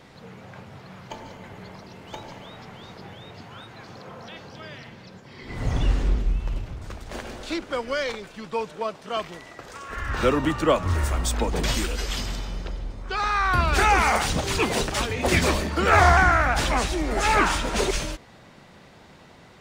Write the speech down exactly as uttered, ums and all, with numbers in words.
Keep away if you don't want trouble. There'll be trouble if I'm spotted here.